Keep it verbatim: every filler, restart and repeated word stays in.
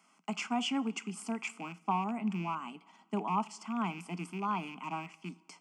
a treasure which we search for far and wide, though oft times it is lying at our feet.